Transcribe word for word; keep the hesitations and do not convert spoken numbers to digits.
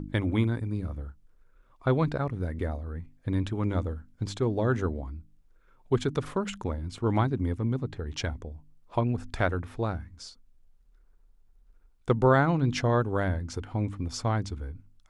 and Weena in the other. I went out of that gallery and into another and still larger one, which at the first glance reminded me of a military chapel, hung with tattered flags. The brown and charred rags that hung from the sides of it,